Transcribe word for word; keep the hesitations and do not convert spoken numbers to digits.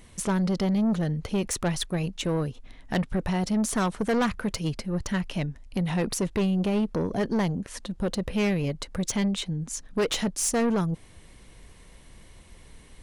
landed in England, he expressed great joy, and prepared himself with alacrity to attack him, in hopes of being able at length to put a period to pretensions which had so long